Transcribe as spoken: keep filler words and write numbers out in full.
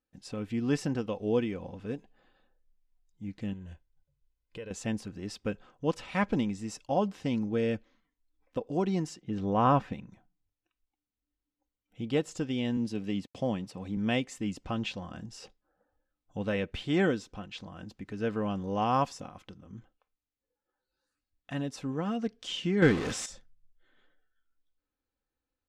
And so if you listen to the audio of it, you can get a sense of this. But what's happening is this odd thing where the audience is laughing. He gets to the ends of these points, or he makes these punchlines, or they appear as punchlines because everyone laughs after them. And it's rather curious